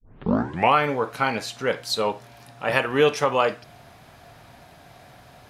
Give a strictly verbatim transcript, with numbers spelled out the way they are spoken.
Mine were kind of stripped, so I had real trouble. I